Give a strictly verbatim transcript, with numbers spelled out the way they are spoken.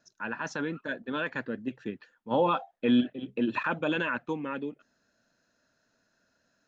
على حسب انت دماغك هتوديك فين. ما هو ال- ال- الحبه اللي انا قعدتهم معاه دول